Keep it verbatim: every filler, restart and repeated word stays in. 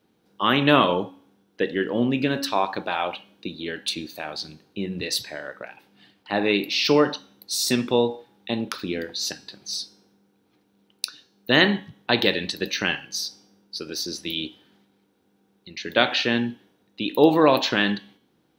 I know that you're only going to talk about the year two thousand in this paragraph. Have a short, simple, and clear sentence. Then I get into the trends. So this is the introduction, the overall trend.